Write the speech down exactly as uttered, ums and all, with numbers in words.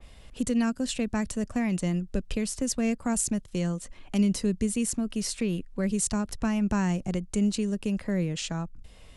He did not go straight back to the Clarendon, but pierced his way across Smithfield and into a busy, smoky street where he stopped by and by at a dingy-looking courier's shop.